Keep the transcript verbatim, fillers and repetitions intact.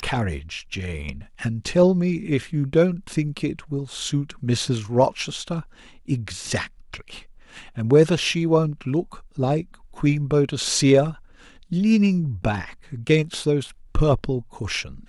carriage, Jane, and tell me if you don't think it will suit Missus Rochester exactly, and whether she won't look like Queen Boadicea leaning back against those purple cushions.